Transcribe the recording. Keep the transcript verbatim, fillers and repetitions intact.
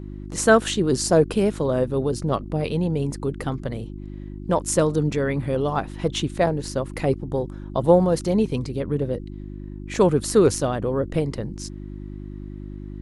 The self she was so careful over was not by any means good company. Not seldom during her life had she found herself capable of almost anything to get rid of it, short of suicide or repentance.